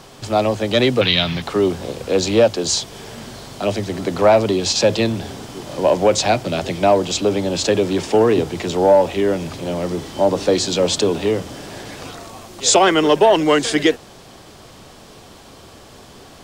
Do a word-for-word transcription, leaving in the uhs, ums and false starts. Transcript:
And I don't think anybody on the crew as yet is, I don't think the, the gravity is set in of, of what's happened. I think now we're just living in a state of euphoria because we're all here and, you know, every, all the faces are still here. Simon Le Bon won't forget